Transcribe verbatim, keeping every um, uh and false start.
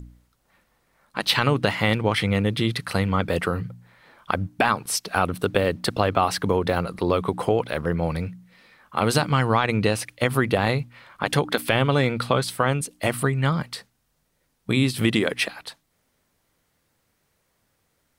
I channeled the hand-washing energy to clean my bedroom. I bounced out of the bed to play basketball down at the local court every morning. I was at my writing desk every day. I talked to family and close friends every night. We used video chat.